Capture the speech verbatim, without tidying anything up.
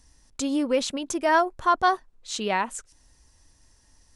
"Do you wish me to go, Papa?" she asked.